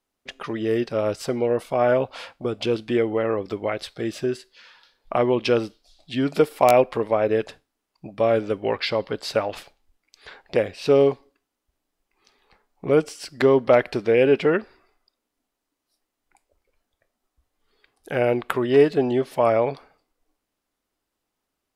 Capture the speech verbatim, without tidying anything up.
create a similar file, but just be aware of the white spaces. I will just use the file provided by the workshop itself. Okay, so let's go back to the editor and create a new file.